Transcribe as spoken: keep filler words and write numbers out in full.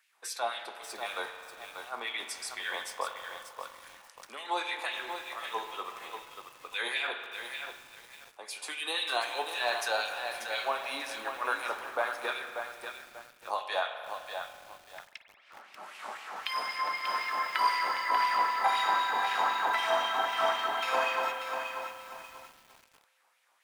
It's time to put together. Uh, maybe it's experience, but normally they kind of are a little bit of a pain. But there you have it. There you have it. Thanks for tuning in, and I hope that uh, if you get one of these and you're wondering how to put it back together, it'll help you out. Help you out. Help you out.